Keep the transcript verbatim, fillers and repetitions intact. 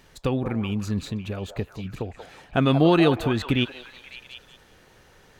still remains in Saint Giles Cathedral, a memorial to his great